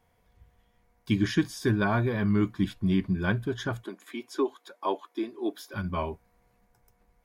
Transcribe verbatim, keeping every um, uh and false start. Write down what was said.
Die geschützte Lage ermöglicht neben Landwirtschaft und Viehzucht auch den Obstanbau.